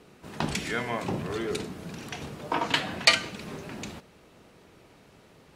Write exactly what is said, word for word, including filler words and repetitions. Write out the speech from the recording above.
Yeah, man, for real.